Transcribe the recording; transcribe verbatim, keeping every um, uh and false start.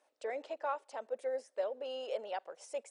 During kickoff, temperatures, they'll be in the upper sixties.